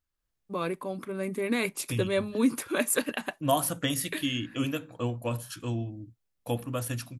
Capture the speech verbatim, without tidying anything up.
Bora e compra na internet, que também é Sim. muito mais barato. Nossa, pense que eu ainda eu gosto, de- eu compro bastante com